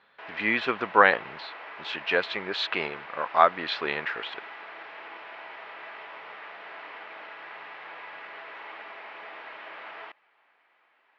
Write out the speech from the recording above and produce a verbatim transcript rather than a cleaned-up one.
The views of the Brantons in suggesting this scheme are obviously interested.